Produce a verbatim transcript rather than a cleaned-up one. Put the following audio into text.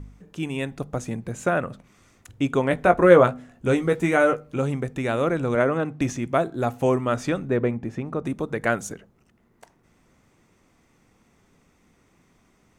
quinientos pacientes sanos. Y con esta prueba, los, investigador, los investigadores lograron anticipar la formación de veinticinco tipos de cáncer.